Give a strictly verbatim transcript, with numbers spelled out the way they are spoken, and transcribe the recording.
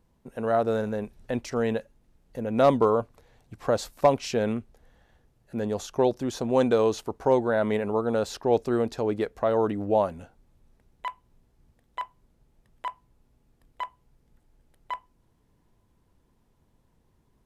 and rather than then entering in a number, you press function, and then you'll scroll through some windows for programming, and we're going to scroll through until we get priority one.